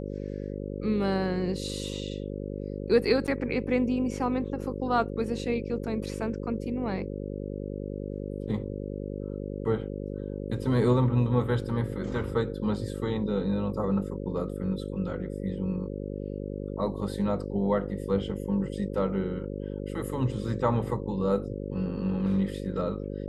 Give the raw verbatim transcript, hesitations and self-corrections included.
Mas eu eu até apre aprendi inicialmente na faculdade, depois achei aquilo tão interessante que continuei. Sim, pois. Eu também, eu lembro-me de uma vez também fe- ter feito, mas isso foi ainda, ainda não estava na faculdade, foi no secundário. Fiz um, algo relacionado com o arco e flecha. Fomos visitar, eh, acho que foi, fomos visitar uma faculdade, um- uma universidade,